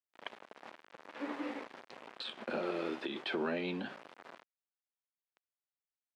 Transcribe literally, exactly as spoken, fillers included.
uh, the terrain